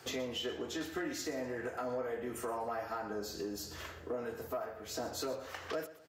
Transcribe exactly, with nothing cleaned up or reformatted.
changed it, which is pretty standard on what I do for all my Hondas, is run at the five percent. So let's